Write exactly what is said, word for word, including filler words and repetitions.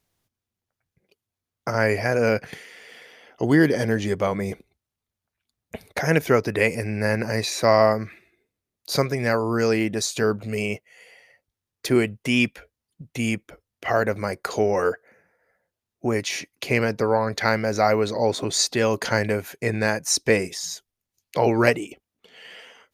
I had a a weird energy about me kind of throughout the day, and then I saw something that really disturbed me to a deep, deep part of my core, which came at the wrong time as I was also still kind of in that space already.